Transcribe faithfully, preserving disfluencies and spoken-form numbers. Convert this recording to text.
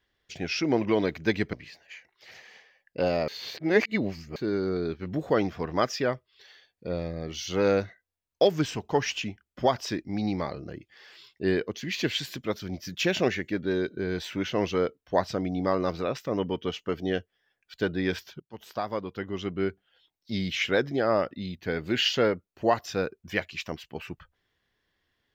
Szymon Glonek, D G P Biznes. Wybuchła informacja, że o wysokości płacy minimalnej. Oczywiście wszyscy pracownicy cieszą się, kiedy słyszą, że płaca minimalna wzrasta, no bo też pewnie wtedy jest podstawa do tego, żeby i średnia, i te wyższe płace w jakiś tam sposób